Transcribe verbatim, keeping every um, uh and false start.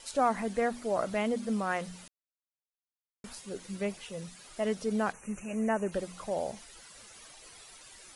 Starr had therefore abandoned the mine with absolute conviction that it did not contain another bit of coal.